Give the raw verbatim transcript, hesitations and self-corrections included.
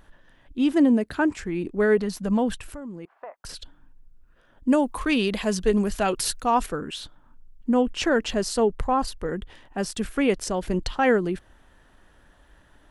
even in the country where it is the most firmly fixed. No creed has been without scoffers. No church has so prospered as to free itself entirely